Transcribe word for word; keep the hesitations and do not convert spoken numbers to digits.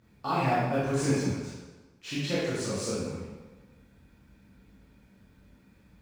I have a presentiment. She checked herself suddenly.